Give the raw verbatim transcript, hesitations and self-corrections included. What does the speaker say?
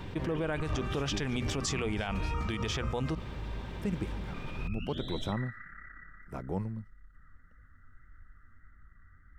বিপ্লবের আগে যুক্তরাষ্ট্রের মিত্র ছিল ইরান। দুই দেশের বন্ধু Non può clociarmi? La gonum?